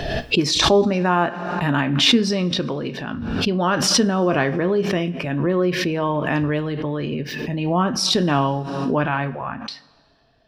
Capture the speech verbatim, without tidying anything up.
He's told me that, and I'm choosing to believe him. He wants to know what I really think and really feel and really believe, and he wants to know what I want.